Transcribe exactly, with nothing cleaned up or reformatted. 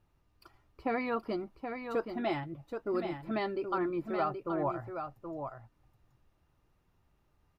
Teryokin, Teryokin took command, took who command, would command the army throughout the, the war. Throughout the war.